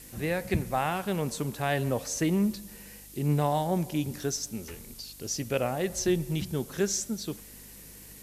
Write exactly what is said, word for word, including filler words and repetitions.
Werken waren und zum Teil noch sind, enorm gegen Christen sind. Dass sie bereit sind, nicht nur Christen zu